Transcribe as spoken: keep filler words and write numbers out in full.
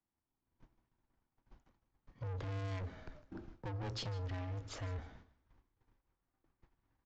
Мне очень нравится